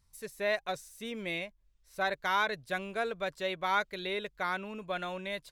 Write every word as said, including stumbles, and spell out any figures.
उन्नैस सए अस्सीमे सरकार जङ्गल बचयबाक लेल कानून बनओने छल।